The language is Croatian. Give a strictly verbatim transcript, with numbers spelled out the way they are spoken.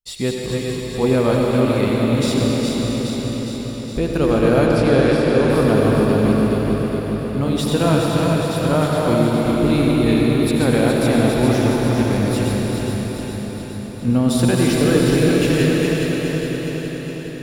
Świetny pojava teorie myśli. Petrova reakcija je dokonalna fenomena. No i strah, strah koji plin je ljudska reakcija na Božju intervenciju. No središte ove priče